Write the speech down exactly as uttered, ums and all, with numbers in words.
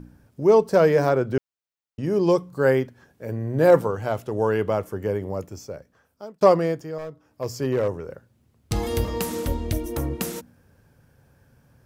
We'll tell you how to do it. You look great and never have to worry about forgetting what to say. I'm Tom Antion. I'll see you over there.